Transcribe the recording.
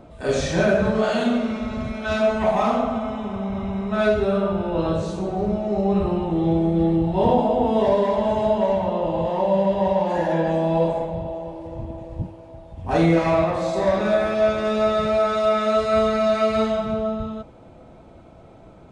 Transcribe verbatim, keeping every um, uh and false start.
أشهد أن محمدًا رسول الله. حي على الصلاة.